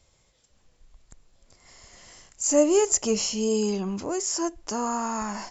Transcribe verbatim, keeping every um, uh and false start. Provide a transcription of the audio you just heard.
советский фильм высота